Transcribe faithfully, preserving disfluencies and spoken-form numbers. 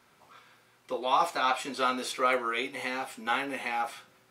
The loft options on this driver are eight and a half, nine and a half,